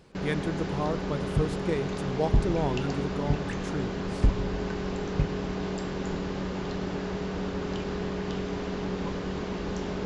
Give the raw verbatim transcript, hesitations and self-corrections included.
He entered the park by the first gate and walked along under the gaunt trees.